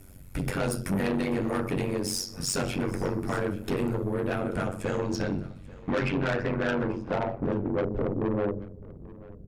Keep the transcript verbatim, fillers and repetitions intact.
because branding and marketing is such an important part of getting the word out about films and merchandising them and stuff, maybe like a real